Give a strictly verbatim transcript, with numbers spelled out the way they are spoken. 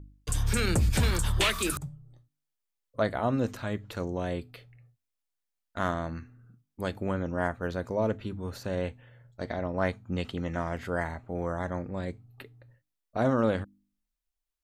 Hmm, hmm, work it. Like, I'm the type to like, um, like women rappers. Like, a lot of people say, like, I don't like Nicki Minaj rap, or I don't like, I haven't really heard